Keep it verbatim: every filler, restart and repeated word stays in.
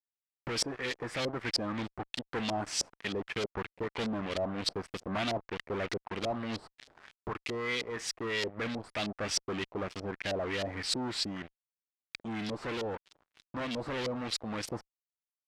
Pues he estado reflexionando un poquito más el hecho de por qué conmemoramos esta semana, por qué la recordamos, por qué es que vemos tantas películas acerca de la vida de Jesús y, y no solo no, no solo vemos como estas